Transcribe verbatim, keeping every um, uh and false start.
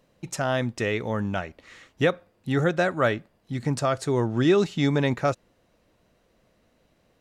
time, day or night. Yep, you heard that right. You can talk to a real human and customer